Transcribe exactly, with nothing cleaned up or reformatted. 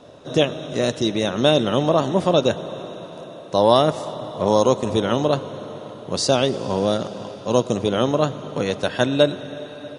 يأتي بأعمال العمرة مفردة، طواف وهو ركن في العمرة، وسعي وهو ركن في العمرة، ويتحلل